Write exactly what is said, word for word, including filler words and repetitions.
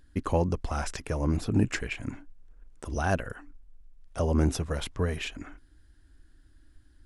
be called the plastic elements of nutrition, the latter, elements of respiration.